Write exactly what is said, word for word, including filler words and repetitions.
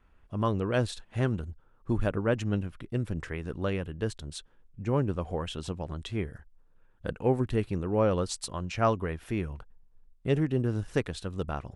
Among the rest, Hamden, who had a regiment of infantry that lay at a distance, joined the horse as a volunteer, and overtaking the Royalists on Chalgrave Field, entered into the thickest of the battle.